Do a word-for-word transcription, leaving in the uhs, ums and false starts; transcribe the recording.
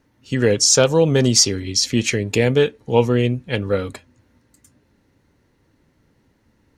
He wrote several mini-series featuring Gambit, Wolverine, and Rogue.